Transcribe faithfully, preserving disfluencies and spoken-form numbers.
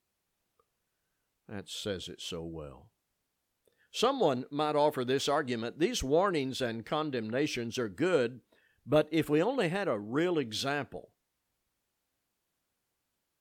That says it so well. Someone might offer this argument: these warnings and condemnations are good, but if we only had a real example